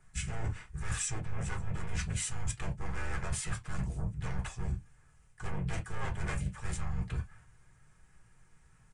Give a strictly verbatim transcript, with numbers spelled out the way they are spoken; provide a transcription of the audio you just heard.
Vers ceux que nous avons donné jouissance temporaire à certains groupes d'entre eux, comme décor de la vie présente.